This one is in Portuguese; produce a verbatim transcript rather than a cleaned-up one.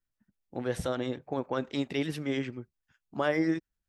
conversando em- com- com- entre eles mesmos. Mas